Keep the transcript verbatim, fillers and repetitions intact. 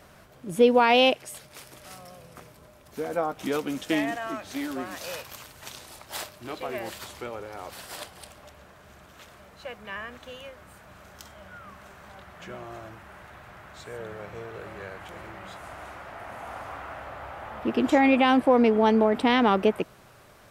Z Y X? Zadok Yelvington Xeri. Nobody wants to spell it out. She had nine kids. John, Sarah, Haley, yeah, James. You can turn it on for me one more time. I'll get the